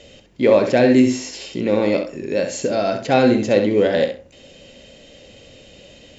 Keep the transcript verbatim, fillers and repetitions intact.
your childish you know your there's a child inside you right